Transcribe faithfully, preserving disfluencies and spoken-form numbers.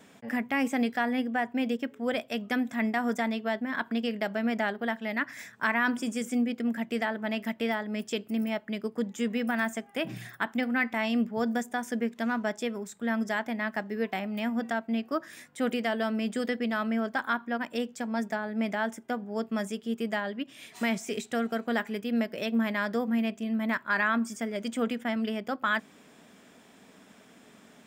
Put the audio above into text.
खट्टा हिस्सा निकालने के बाद में देखिए पूरे एकदम ठंडा हो जाने के बाद में अपने के एक डब्बे में दाल को रख लेना। आराम से जिस दिन भी तुम खट्टी दाल बने, खट्टी दाल में, चटनी में अपने को कुछ भी बना सकते। अपने को ना टाइम बहुत बचता, सुबह एकदम ना बच्चे स्कूल हम जाते ना, कभी भी टाइम नहीं होता अपने को। छोटी दालों में जो तो पिनाव में होता, आप लोग एक चम्मच दाल में डाल सकते हो। बहुत मज़े की थी दाल भी, मैं ऐसे स्टोर करके रख लेती। मेरे को एक महीना, दो महीने, तीन महीना आराम से चल जाती। छोटी फैमिली है तो पाँच